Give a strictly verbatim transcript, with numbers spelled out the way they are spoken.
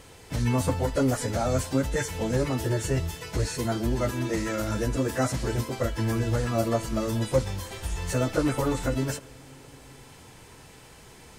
no soportan las heladas fuertes, o deben mantenerse pues en algún lugar donde dentro de casa, por ejemplo, para que no les vayan a dar las heladas muy fuertes. Se adaptan mejor a los jardines